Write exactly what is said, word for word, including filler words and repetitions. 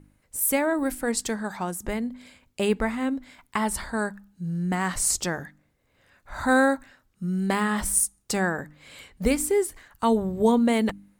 Sarah refers to her husband, Abraham, as her master. Her master. This is a woman